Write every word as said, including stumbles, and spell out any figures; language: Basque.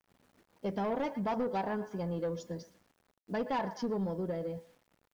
Eta horrek badu garrantzia nire ustez, baita artxibo modura ere.